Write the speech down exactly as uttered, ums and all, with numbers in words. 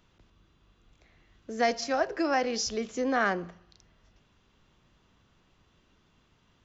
зачет говоришь лейтенант